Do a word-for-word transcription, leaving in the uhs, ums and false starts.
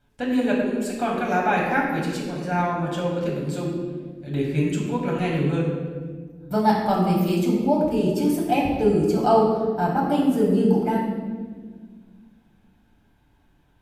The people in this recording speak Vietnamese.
Tất nhiên là cũng sẽ còn các lá bài khác về chính trị ngoại giao mà châu có thể vận dụng để khiến Trung Quốc lắng nghe nhiều hơn. Vâng ạ, còn về phía Trung Quốc thì trước sức ép từ châu Âu, Bắc Kinh dường như cũng đang